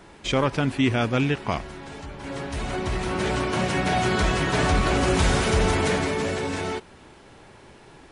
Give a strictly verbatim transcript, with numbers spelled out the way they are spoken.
مباشرة في هذا اللقاء.